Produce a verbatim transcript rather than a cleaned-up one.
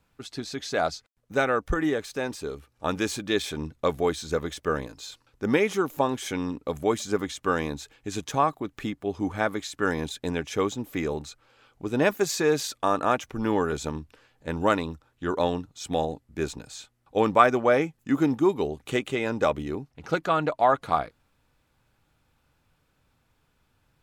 to success that are pretty extensive on this edition of Voices of Experience. The major function of Voices of Experience is to talk with people who have experience in their chosen fields with an emphasis on entrepreneurism and running your own small business. Oh, and by the way, you can Google K K N W and click on to archive.